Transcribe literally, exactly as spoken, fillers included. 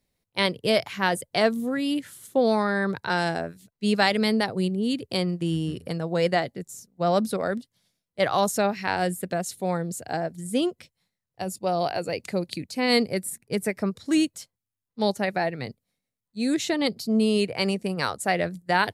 And it has every form of B vitamin that we need in the in the way that it's well absorbed. It also has the best forms of zinc, as well as like Co Q ten. It's it's a complete multivitamin. You shouldn't need anything outside of that